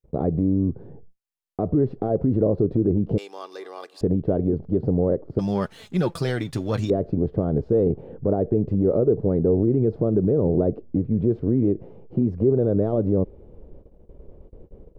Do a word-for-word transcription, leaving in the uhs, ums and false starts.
I do. I appreciate, I appreciate also too that he came on later on, like you said, he tried to give give some more some more you know clarity to what he actually was trying to say. But I think to your other point though, reading is fundamental. Like if you just read it, he's giving an analogy on